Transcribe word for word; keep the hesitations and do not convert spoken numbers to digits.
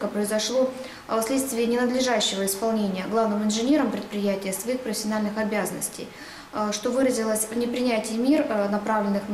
произошло вследствие ненадлежащего исполнения главным инженером предприятия своих профессиональных обязанностей, что выразилось в непринятии мер, направленных